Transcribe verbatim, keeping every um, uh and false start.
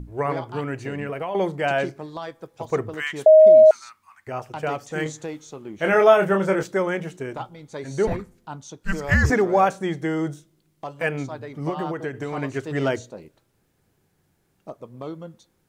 Ronald Bruner Junior, like all those guys, to keep alive the possibility of peace on the Gospel Chops thing. And there are a lot of drummers that are still interested that means a in doing it. And secure it's easy to watch these dudes and look at what they're doing and just be like, state. At the moment,